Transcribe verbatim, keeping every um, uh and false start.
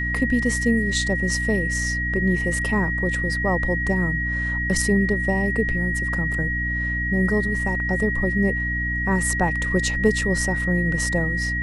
could be distinguished of his face, beneath his cap, which was well pulled down, assumed a vague appearance of comfort, mingled with that other poignant aspect which habitual suffering bestows.